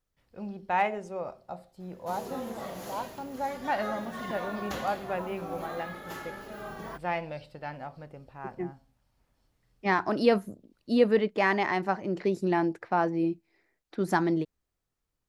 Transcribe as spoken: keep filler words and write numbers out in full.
irgendwie beide so auf die Orte ein bisschen klarkommen, sage ich mal. Also man muss sich ja irgendwie einen Ort überlegen, wo man langfristig sein möchte, dann auch mit dem Partner. Okay. Ja, und ihr, ihr würdet gerne einfach in Griechenland quasi zusammenleben.